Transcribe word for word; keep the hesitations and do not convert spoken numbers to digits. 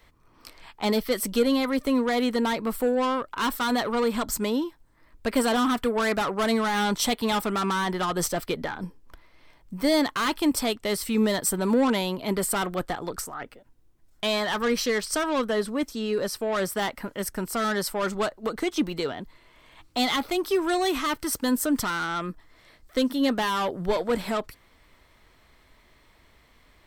And if it's getting everything ready the night before, I find that really helps me because I don't have to worry about running around, checking off in my mind, did all this stuff get done? Then I can take those few minutes in the morning and decide what that looks like. And I've already shared several of those with you as far as that is concerned, as far as what, what could you be doing. And I think you really have to spend some time thinking about what would help